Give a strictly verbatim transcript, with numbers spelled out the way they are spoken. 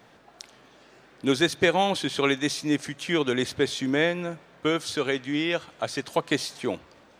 Nos espérances sur les destinées futures de l'espèce humaine peuvent se réduire à ces trois questions.